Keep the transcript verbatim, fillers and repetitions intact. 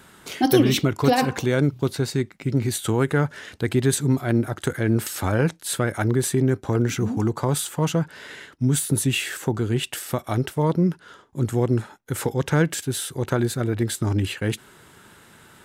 Natürlich, da will ich mal kurz klar. erklären, Prozesse gegen Historiker. Da geht es um einen aktuellen Fall. Zwei angesehene polnische mhm. Holocaust-Forscher mussten sich vor Gericht verantworten und wurden verurteilt. Das Urteil ist allerdings noch nicht recht.